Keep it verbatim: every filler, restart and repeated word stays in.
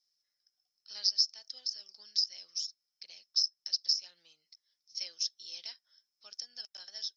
Les estàtues d'alguns déus grecs, especialment Zeus i Hera, porten de vegades